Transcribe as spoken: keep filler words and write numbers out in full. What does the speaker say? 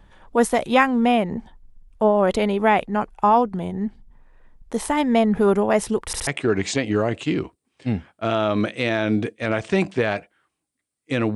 was that young men, or at any rate not old men, the same men who had always looked accurate extent your I Q. Mm. Um, and and I think that in a